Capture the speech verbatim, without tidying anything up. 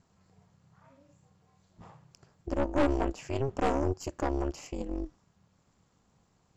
другой мультфильм про лунтика мультфильм